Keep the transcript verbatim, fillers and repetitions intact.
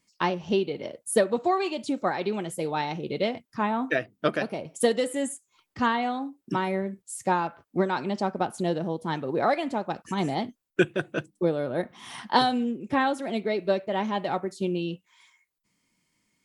I hated it. So before we get too far, I do want to say why I hated it, Kyle. Okay. Okay. Okay. So this is Kyle, Meyer, Scott. We're not going to talk about snow the whole time, but we are going to talk about climate. Spoiler alert. Um, Kyle's written a great book that I had the opportunity